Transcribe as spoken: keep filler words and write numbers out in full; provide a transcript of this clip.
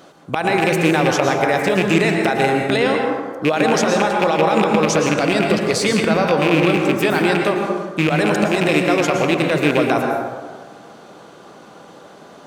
van a ir destinados a la creación directa de empleo. Lo haremos además colaborando con los ayuntamientos, que siempre ha dado muy buen funcionamiento, y lo haremos también dedicados a políticas de igualdad.